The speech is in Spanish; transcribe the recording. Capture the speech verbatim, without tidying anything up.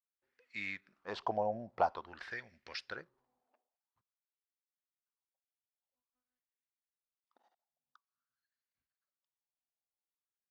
y es como un plato dulce, un postre.